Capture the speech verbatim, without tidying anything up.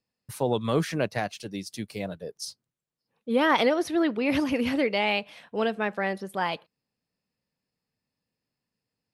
full emotion attached to these two candidates. Yeah, and it was really weird. Like the other day, one of my friends was like,